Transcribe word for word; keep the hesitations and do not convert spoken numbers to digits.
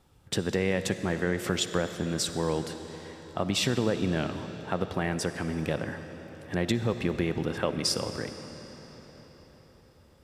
To the day I took my very first breath in this world, I'll be sure to let you know how the plans are coming together, and I do hope you'll be able to help me celebrate.